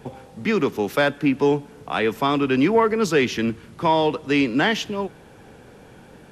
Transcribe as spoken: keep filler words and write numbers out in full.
Beautiful fat people, I have founded a new organization called the National